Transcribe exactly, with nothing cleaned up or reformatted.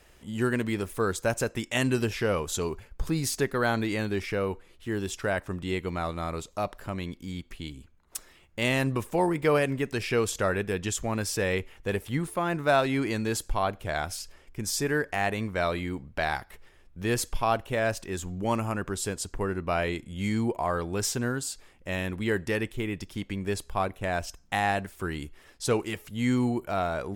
you're going to be the first. That's at the end of the show. So please stick around to the end of the show. Hear this track from Diego Maldonado's upcoming E P. And before we go ahead and get the show started, I just want to say that if you find value in this podcast, consider adding value back. This podcast is one hundred percent supported by you, our listeners, and we are dedicated to keeping this podcast ad-free. So if you uh,